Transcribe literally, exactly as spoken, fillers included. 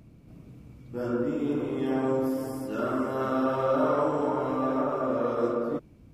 بديع السماوات